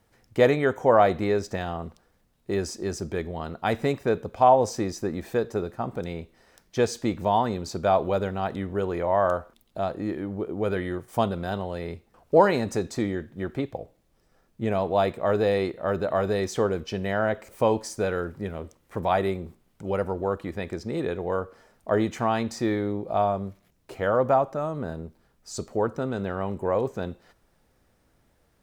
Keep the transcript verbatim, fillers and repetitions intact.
Getting your core ideas down is, is a big one. I think that the policies that you fit to the company just speak volumes about whether or not you really are, uh, whether you're fundamentally oriented to your, your people. You know, like, are they, are they, are they sort of generic folks that are, you know, providing whatever work you think is needed? Or are you trying to um, care about them and support them in their own growth? And